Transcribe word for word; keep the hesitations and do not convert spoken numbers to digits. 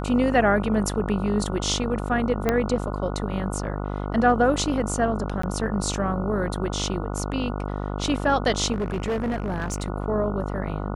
She knew that arguments would be used which she would find it very difficult to answer, and although she had settled upon certain strong words which she would speak, she felt that she would be driven at last to quarrel with her aunt.